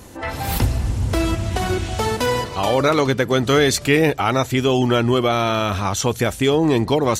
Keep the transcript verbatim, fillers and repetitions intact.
Ahora lo que te cuento es que ha nacido una nueva asociación en Córdoba.